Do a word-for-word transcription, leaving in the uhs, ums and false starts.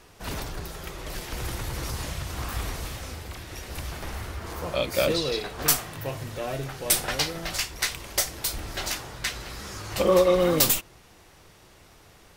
Oh, guys. Silly. I fucking died in Black Hole. Oh.